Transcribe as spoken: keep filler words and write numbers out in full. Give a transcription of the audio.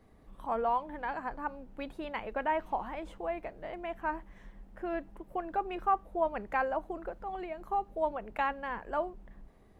ขอร้องเถอะนะคะทำวิธีไหนก็ได้ขอให้ช่วยกันได้ไหมคะคือคุณก็มีครอบครัวเหมือนกันแล้วคุณก็ต้องเลี้ยงครอบครัวเหมือนกันน่ะแล้ว